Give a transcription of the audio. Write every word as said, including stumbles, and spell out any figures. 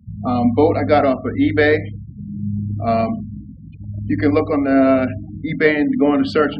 Um, boat I got off of eBay. Um, you can look on the eBay and go into search